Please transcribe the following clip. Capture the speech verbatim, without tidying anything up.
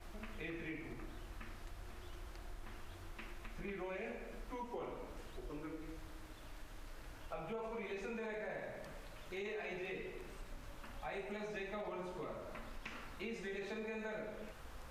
A three two three row है two column open करके अब जो आपको रिलेशन दे रखा है a i j i plus j का होल स्क्वायर इस रिलेशन के अंदर